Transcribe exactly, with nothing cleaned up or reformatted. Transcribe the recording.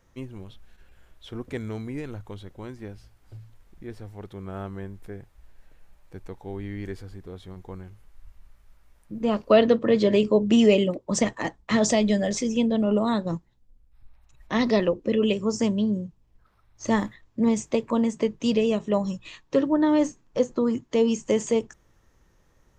mismos, solo que no miden las consecuencias. Y desafortunadamente te tocó vivir esa situación con él. De acuerdo, pero yo le digo, vívelo. O sea, a- a- o sea, yo no le estoy diciendo no lo haga, hágalo, pero lejos de mí. O sea, no esté con este tire y afloje. ¿Tú alguna vez estuvi- te viste